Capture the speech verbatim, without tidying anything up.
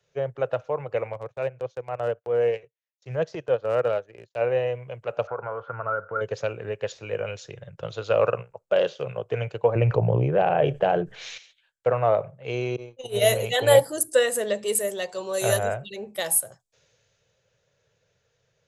en plataforma, que a lo mejor salen dos semanas después, de, si no exitosa, ¿verdad? Si sale en, en plataforma dos semanas después de que, sale, de que saliera en el cine. Entonces se ahorran unos pesos, no tienen que coger la incomodidad y tal. Pero nada, y Sí, como eh, me... ganan Como, justo eso, lo que dices, la comodidad de ajá. estar en casa.